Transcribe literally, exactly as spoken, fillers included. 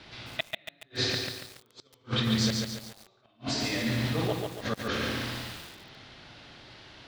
And this comes in the